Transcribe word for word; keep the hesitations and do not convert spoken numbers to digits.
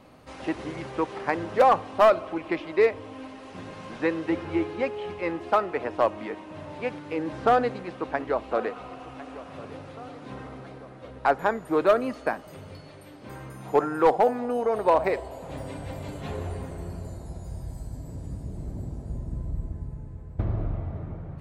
که دویست و پنجاه سال طول کشیده زندگی یک انسان به حساب بیارید. یک انسان دویست و پنجاه ساله از هم جدا نیستن، کلهم نور واحد.